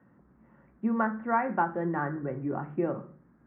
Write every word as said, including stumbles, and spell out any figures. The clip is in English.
You must try butter naan when you are here